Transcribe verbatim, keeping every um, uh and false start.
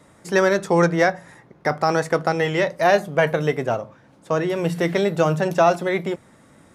इसलिए मैंने छोड़ दिया, कप्तान वाइस कप्तान नहीं लिया, एज बैटर लेके जा रहा हूँ। सॉरी ये मिस्टेकनली जॉनसन चार्ल्स मेरी टीम